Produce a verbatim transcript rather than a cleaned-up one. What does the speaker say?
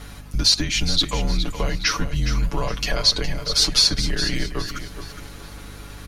The station is owned by Tribune Broadcasting, a subsidiary of